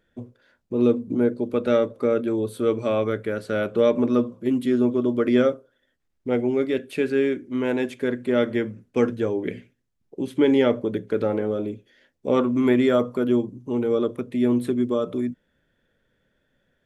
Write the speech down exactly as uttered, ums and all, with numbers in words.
मतलब मेरे को पता है आपका जो स्वभाव है कैसा है, तो आप मतलब इन चीज़ों को तो बढ़िया, मैं कहूँगा कि अच्छे से मैनेज करके आगे बढ़ जाओगे। उसमें नहीं आपको दिक्कत आने वाली। और मेरी आपका जो होने वाला पति है उनसे भी बात हुई,